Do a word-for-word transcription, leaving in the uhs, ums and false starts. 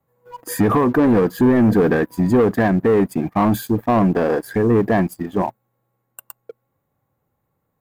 其后更有志愿者的急救站被警方释放的催泪弹击中。